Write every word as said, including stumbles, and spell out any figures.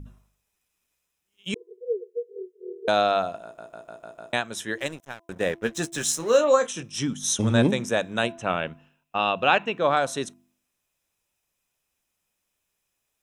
you uh, atmosphere any time of the day, but just there's a little extra juice when mm-hmm. that thing's at nighttime. Uh, but I think Ohio State's